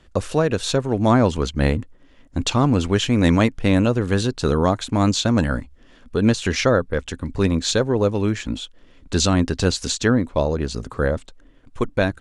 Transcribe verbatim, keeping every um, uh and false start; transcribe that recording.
A flight of several miles was made, and Tom was wishing they might pay another visit to the Roxmond Seminary, but Mister Sharp, after completing several evolutions designed to test the steering qualities of the craft, put back